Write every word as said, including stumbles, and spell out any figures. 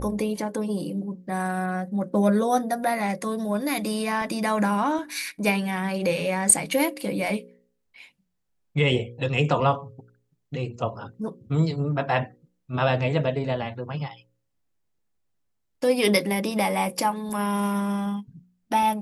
công ty cho tôi nghỉ một à, một tuần luôn, đâm ra là tôi muốn là đi à, đi đâu đó dài ngày để à, giải stress kiểu vậy. Ghê vậy, được nghỉ tuần luôn, đi tuần hả? Ừ, bà, bà, mà bà nghĩ là bà đi Đà Lạt được mấy ngày? Tôi dự định là đi Đà Lạt trong uh, ba